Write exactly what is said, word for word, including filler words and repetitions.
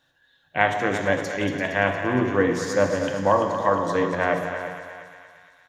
Astros Mets eight and a half, Brewers Rays seven, and Marlins Cardinals eight and a half.